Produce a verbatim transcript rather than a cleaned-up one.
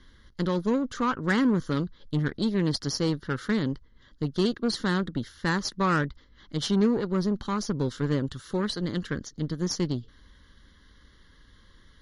and although Trot ran with them in her eagerness to save her friend, the gate was found to be fast barred, and she knew it was impossible for them to force an entrance into the city.